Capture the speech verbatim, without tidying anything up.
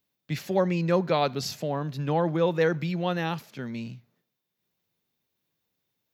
Before me no God was formed, nor will there be one after me.